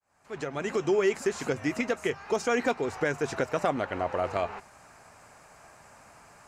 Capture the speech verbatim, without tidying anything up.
Germany को दो एक से शिकस्त दी थी, जबकि कोस्टा रिका को स्पेन से शिकस्त का सामना करना पड़ा था।